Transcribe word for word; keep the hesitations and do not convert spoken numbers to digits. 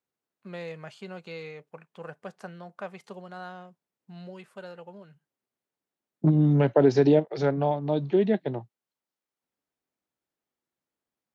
Me imagino que por tu respuesta nunca has visto como nada muy fuera de lo común. Mm, me parecería, o sea, no no, yo diría que no.